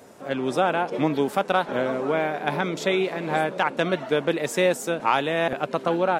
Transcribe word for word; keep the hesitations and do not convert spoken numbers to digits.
الوزارة منذ فترة، وأهم شيء أنها تعتمد بالأساس على التطورات